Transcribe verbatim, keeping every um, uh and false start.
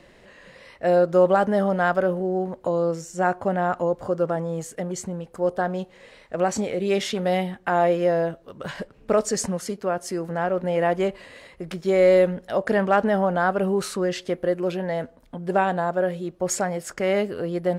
Do vládneho návrhu o zákona o obchodovaní s emisnými kvótami vlastne riešime aj procesnú situáciu v Národnej rade, kde okrem vládneho návrhu sú ešte predložené dva návrhy poslanecké. Jeden